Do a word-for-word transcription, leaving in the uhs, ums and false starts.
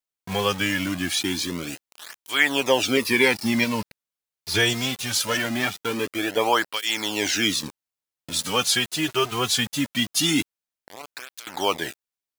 молодые люди всей земли. Вы не должны терять ни минуты. Займите свое место на передовой по имени жизнь. С двадцати до двадцати пяти вот это годы.